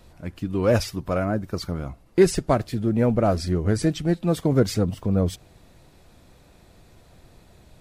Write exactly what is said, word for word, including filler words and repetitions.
aqui do oeste do Paraná e de Cascavel. Esse partido União Brasil, recentemente nós conversamos com o Nelson